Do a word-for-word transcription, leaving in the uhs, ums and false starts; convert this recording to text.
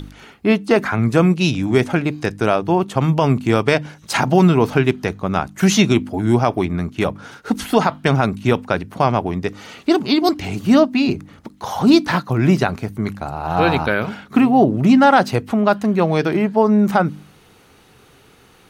일제강점기 이후에 설립됐더라도 전범 기업의 자본으로 설립됐거나 주식을 보유하고 있는 기업, 흡수합병한 기업까지 포함하고 있는데 이런 일본 대기업이 거의 다 걸리지 않겠습니까? 그러니까요. 그리고 우리나라 제품 같은 경우에도 일본산